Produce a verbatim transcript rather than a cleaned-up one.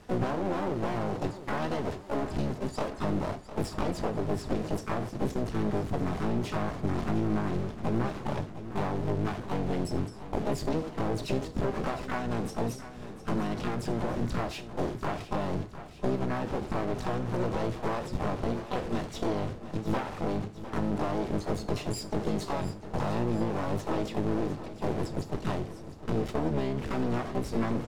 Wow, wow, wow, it's Friday the fourteenth of September. The space weather this week is hard to disentangle from my own chart and my own mind. The macro, well, the macro reasons. But this week I was due to talk about finances, and my accountant got in touch all that day. Even I booked my return holiday flights for a big trip next year, exactly, and I was suspicious of these ones. I only realised later in the week that this was the case. And with full moon coming up this month,